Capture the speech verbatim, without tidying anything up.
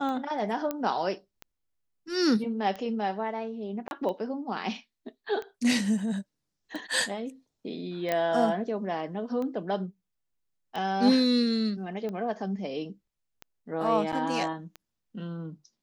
Nó nói là nó hướng nội. Ừm. Nhưng mà khi mà qua đây thì nó bắt buộc phải hướng ngoại. Đấy, thì, ờ, Ờ. nói chung là nó hướng tùm lum. Ờ, Ừm. nhưng mà nói chung là rất là thân thiện. Rồi, Ờ, thân thiện. à ừm.